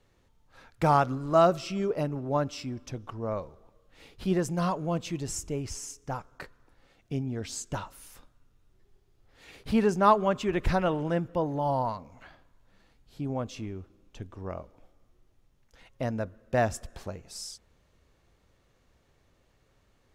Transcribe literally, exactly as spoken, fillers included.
God loves you and wants you to grow. He does not want you to stay stuck in your stuff. He does not want you to kind of limp along. He wants you to grow. And the best place